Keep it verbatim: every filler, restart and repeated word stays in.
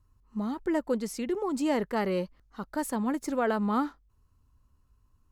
மாப்பிள கொஞ்சம் சிடுமூஞ்சியா இருக்காரே, அக்கா சமாளிச்சுருவாளாம்மா?